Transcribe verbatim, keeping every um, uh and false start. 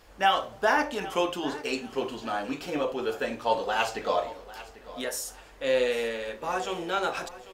Now, back in Pro Tools eight and Pro Tools nine, we came up with a thing called Elastic Audio. Yes. えー、バージョンなな、はち